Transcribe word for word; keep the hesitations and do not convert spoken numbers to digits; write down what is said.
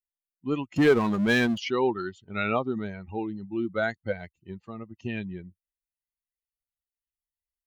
little kid on a man's shoulders and another man holding a blue backpack in front of a canyon.